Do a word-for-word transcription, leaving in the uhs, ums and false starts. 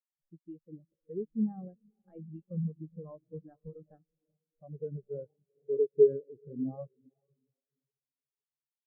I pieseň, ako ste vyfinále, aj výkon hodnotila odborná porota. Samozrejme, že porotě se nás